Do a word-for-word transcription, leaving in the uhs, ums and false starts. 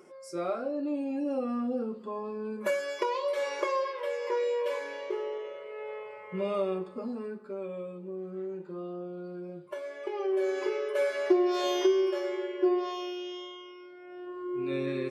Sani pa ma pa ka ma ga ne